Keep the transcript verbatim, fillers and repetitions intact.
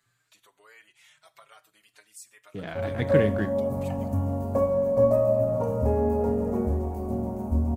Tito Boeri ha parlato dei vitalizi dei parlamentari. Yeah, I, I couldn't agree.